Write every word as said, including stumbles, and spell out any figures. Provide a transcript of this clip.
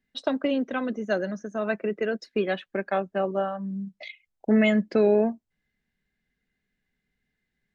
está um bocadinho traumatizada. Não sei se ela vai querer ter outro filho. Acho que por acaso ela hum, comentou.